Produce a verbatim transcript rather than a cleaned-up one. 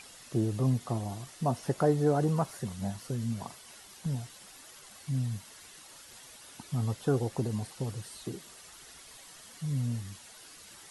っていう文化は、まあ世界中ありますよね、そういうのは。ね、うん。あの中国でもそうですし、